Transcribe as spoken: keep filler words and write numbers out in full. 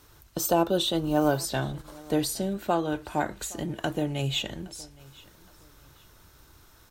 Established in Yellowstone, there soon followed parks in other nations.